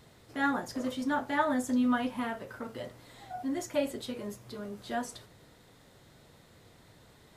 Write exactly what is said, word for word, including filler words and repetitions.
balanced, because if she's not balanced, then you might have it crooked. In this case, the chicken's doing just